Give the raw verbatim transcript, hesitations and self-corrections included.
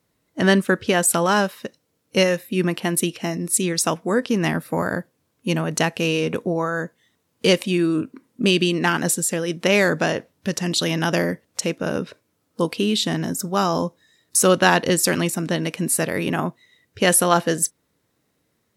And then for P S L F, if you, Mackenzie, can see yourself working there for, you know, a decade, or if you maybe not necessarily there, but potentially another type of location as well. So that is certainly something to consider. You know, P S L F is